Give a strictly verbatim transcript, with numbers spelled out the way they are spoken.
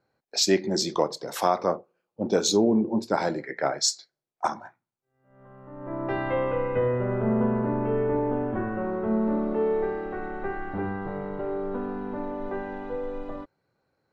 Es segne sie Gott, der Vater und der Sohn und der Heilige Geist. Amen.